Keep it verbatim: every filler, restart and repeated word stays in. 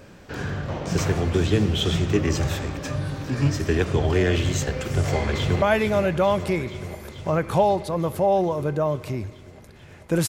Ce serait qu'on devienne une société des affects. Mm-hmm. C'est-à-dire qu'on réagisse à toute information. Riding on a donkey, on a colt, on the foal of a donkey. That a